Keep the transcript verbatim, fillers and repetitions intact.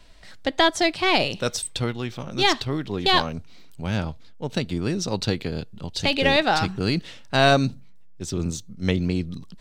But that's okay. That's totally fine. That's yeah. totally yeah. fine. Wow. Well, thank you, Liz. I'll take a. I'll take, take it the, over. Take the lead. Um, this one's made me